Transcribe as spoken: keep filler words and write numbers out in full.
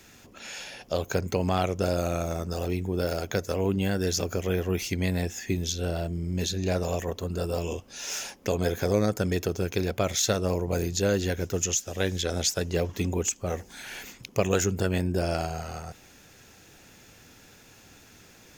El cantó mar de, de l'Avinguda Catalunya, des del carrer Ruiz Jiménez fins a més enllà de la rotonda del, del Mercadona. També tota aquella part s'ha d'urbanitzar, ja que tots els terrenys han estat ja obtinguts per, per l'Ajuntament de,